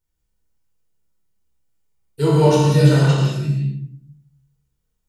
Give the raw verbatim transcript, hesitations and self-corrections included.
Eu gosto de viajar bastante.